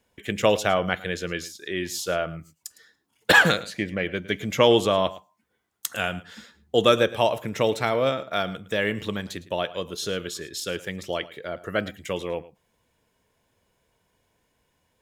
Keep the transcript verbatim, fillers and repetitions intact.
the control tower mechanism is is um, excuse me. The, the controls are, um, although they're part of control tower, um, they're implemented by other services. So things like uh, preventive controls are all